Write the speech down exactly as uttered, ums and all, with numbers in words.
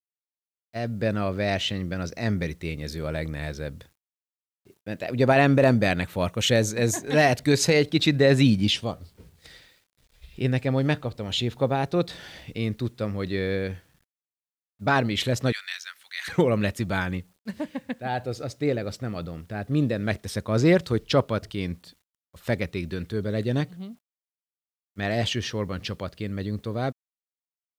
ebben a versenyben az emberi tényező a legnehezebb. Mert ugyebár ember embernek farkas, ez, ez lehet közhely egy kicsit, de ez így is van. Én nekem, hogy megkaptam a séfkabátot, én tudtam, hogy bármi is lesz, nagyon nehezen fogják rólam lecibálni. Tehát az, az tényleg azt nem adom. Tehát mindent megteszek azért, hogy csapatként a feketék döntőbe legyenek, uh-huh. mert elsősorban csapatként megyünk tovább.